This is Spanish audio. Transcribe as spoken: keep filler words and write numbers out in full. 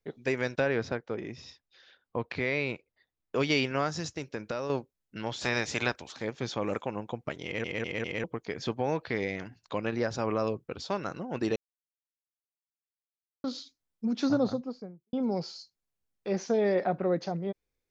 De inventario, exacto. Y, ok. Oye, ¿y no has este, intentado, no sé, decirle a tus jefes o hablar con un compañero? Porque supongo que con él ya has hablado en persona, ¿no? O directo. Muchos de Ajá. nosotros sentimos ese aprovechamiento